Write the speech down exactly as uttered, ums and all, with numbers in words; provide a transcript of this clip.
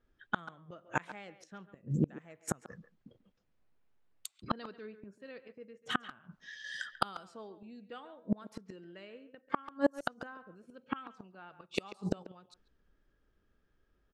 Um, but I had something. You know, I had something. But number three, consider if it is time. Uh, so you don't want to delay the promise of God, because this is a promise from God, but you also don't want